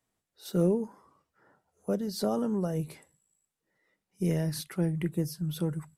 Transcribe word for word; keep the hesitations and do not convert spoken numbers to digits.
So, what is Salem like? He asked, trying to get some sort of